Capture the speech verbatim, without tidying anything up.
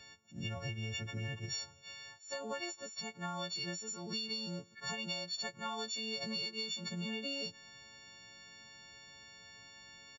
No idea if it's made of this. So what is this technology? This is a leading, cutting-edge technology in the aviation community.